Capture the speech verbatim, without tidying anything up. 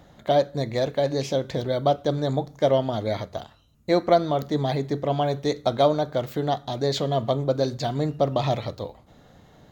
અટકાયતને ગેરકાયદેસર ઠેરવ્યા બાદ તેમને મુક્ત કરવામાં આવ્યા હતા. એ ઉપરાંત મળતી માહિતી પ્રમાણે તે અગાઉના કર્ફ્યુના આદેશોના ભંગ બદલ જામીન પર બહાર હતો.